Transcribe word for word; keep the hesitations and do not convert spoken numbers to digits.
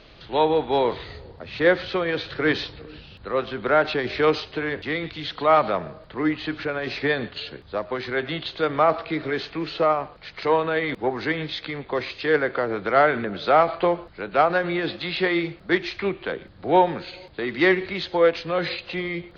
Słowo Boże, a siewcą jest Chrystus. Drodzy bracia i siostry, dzięki składam Trójcy Przenajświętszej za pośrednictwem Matki Chrystusa czczonej w Wawrzyńskim Kościele Katedralnym za to, że dane mi jest dzisiaj być tutaj, w Łomży, tej wielkiej społeczności